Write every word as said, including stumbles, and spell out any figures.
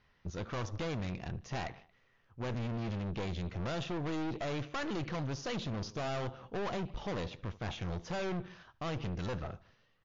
across gaming and tech. Whether you need an engaging commercial read, a friendly conversational style, or a polished professional tone, I can deliver.